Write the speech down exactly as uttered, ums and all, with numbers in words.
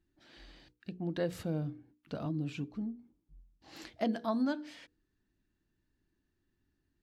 Ik moet even de ander zoeken. En de ander...